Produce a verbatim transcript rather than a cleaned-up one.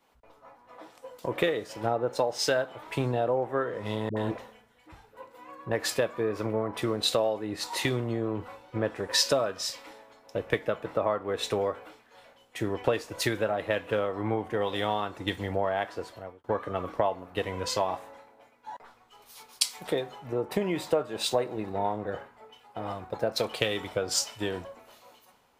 Okay, so now that's all set. I've peened that over, and next step is I'm going to install these two new metric studs that I picked up at the hardware store to replace the two that I had uh, removed early on to give me more access when I was working on the problem of getting this off. Okay, the two new studs are slightly longer, um, but that's okay because they're